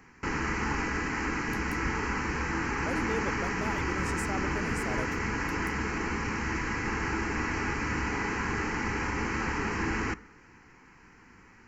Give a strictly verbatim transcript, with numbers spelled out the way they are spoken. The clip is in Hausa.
Bari ne babban ɗa a gidan su Sabo kanin Saratu.